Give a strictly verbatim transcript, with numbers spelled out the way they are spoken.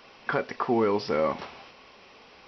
cut the coils out.